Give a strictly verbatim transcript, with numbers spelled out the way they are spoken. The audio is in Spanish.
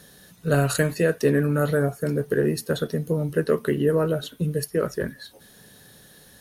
La agencia tienen una redacción de periodistas a tiempo completo que lleva las investigaciones.